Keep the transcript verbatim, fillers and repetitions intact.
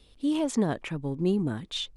He has not troubled me much.